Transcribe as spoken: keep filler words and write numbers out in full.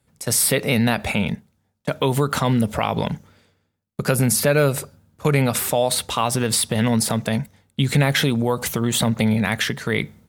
to sit in that pain, to overcome the problem. Because instead of putting a false positive spin on something, you can actually work through something and actually create